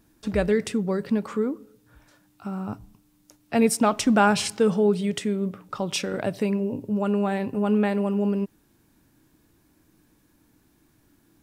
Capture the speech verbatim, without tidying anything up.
together to work in a crew. Uh, and it's not to bash the whole YouTube culture. I think one, one man, one woman